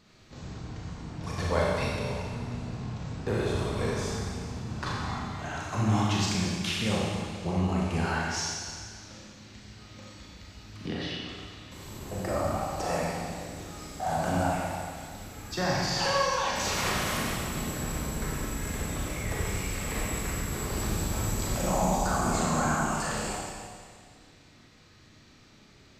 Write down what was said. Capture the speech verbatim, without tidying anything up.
With the right people, there is no risk. I'm not just gonna kill one of my guys. Yes. The gun, day, and the night. Jax. It all comes around.